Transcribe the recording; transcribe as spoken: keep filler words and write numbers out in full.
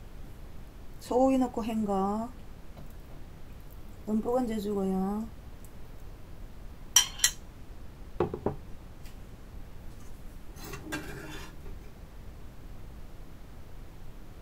소고기 넣고 한 거 듬뿍 얹어주고요.